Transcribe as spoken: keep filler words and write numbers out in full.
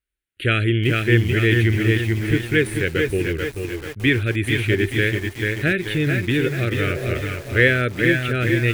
Kahinlik ve müneccimlik küfre sebep olur. Bir hadis-i şerifte her kim bir arrafa veya bir kahine